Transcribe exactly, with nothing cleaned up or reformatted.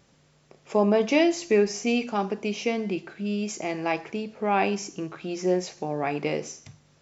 For mergers we'll see competition decrease and likely price increases for riders